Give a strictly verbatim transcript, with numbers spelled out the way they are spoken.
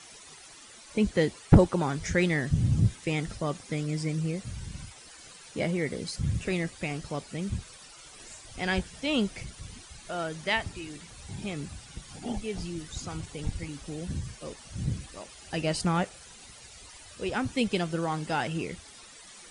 I think the Pokemon Trainer fan club thing is in here. Yeah, here it is. Trainer fan club thing. And I think uh, that dude, him, he gives you something pretty cool. Oh, well, I guess not. Wait, I'm thinking of the wrong guy here.